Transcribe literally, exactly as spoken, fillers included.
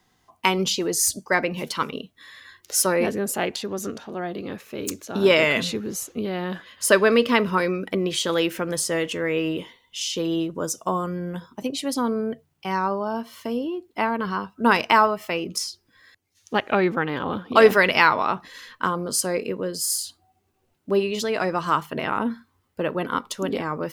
and she was grabbing her tummy. So I was going to say she wasn't tolerating her feeds. Either, yeah. She was, yeah. So when we came home initially from the surgery, she was on, I think she was on hour feed, hour and a half. No, hour feeds. Like over an hour. Yeah. Over an hour. Um, so it was, we're usually over half an hour, but it went up to an yeah. hour